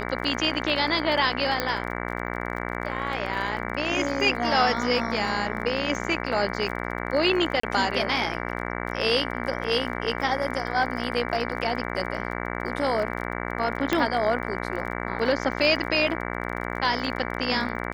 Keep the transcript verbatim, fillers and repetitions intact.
तो पीछे दिखेगा ना घर आगे वाला। क्या यार, बेसिक लॉजिक यार, बेसिक लॉजिक कोई नहीं कर पा रहे ना यार। एक एक एक आधा जवाब नहीं दे पाई तो क्या दिक्कत है, पूछो और और पूछो, आधा और पूछ लो। बोलो सफेद पेड़ काली पत्तियां।